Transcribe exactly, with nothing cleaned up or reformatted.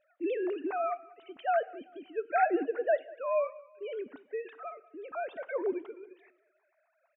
Мне нужно сейчас вести себя правильно, доказать, что я не пустышка, не ваша прогулка.